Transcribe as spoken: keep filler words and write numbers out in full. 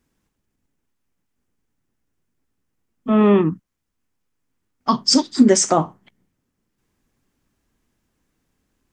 うん。あ、そうなんですか。